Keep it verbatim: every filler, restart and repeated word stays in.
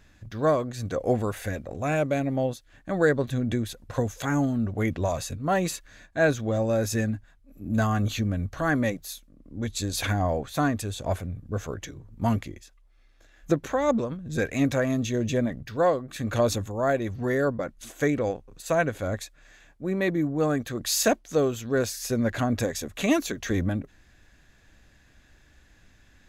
drugs into overfed lab animals, and were able to induce profound weight loss in mice, as well as in non-human primates, which is how scientists often refer to monkeys. The problem is that anti-angiogenic drugs can cause a variety of rare but fatal side effects. We may be willing to accept those risks in the context of cancer treatment,